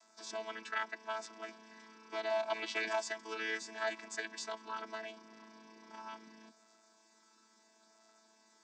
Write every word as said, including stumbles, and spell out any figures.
someone in traffic possibly. But uh, I'm going to show you how simple it is and how you can save yourself a lot of money. Um,